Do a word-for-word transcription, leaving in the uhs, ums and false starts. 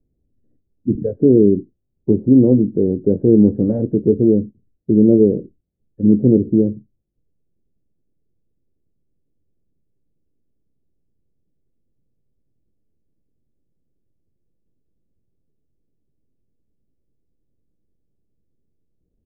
y te hace, pues sí, ¿no? Te, te hace emocionarte, te hace, te llena de, de mucha energía.